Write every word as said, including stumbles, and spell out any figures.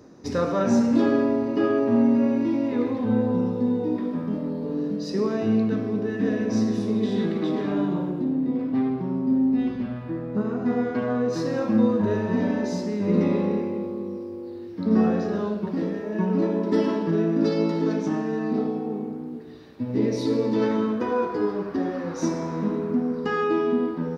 Está vazio, se eu ainda pudesse fingir que te amo. Ai, se eu pudesse, mas não quero, não devo fazer, isso não acontece.